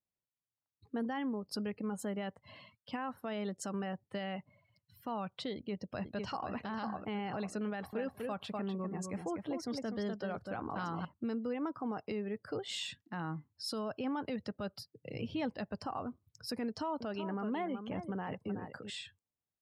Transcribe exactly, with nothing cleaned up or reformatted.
Men däremot så brukar man säga att Kaffa är lite som ett eh, fartyg ute på öppet hav. Ah, eh, och liksom när väl får upp fart så kan det gå ganska fort, liksom stabilt och rakt framåt. Ah. Men börjar man komma ur kurs ah. så är man ute på ett helt öppet hav. Så kan det ta ett tag innan man märker att man är ur kurs.